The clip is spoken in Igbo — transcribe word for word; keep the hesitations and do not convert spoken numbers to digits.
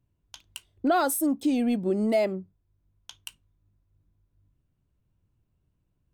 Nọọsụ nke iri bụ nne m.